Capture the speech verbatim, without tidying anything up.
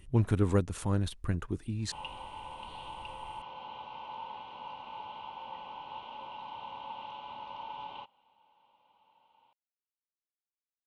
One could have read the finest print with ease.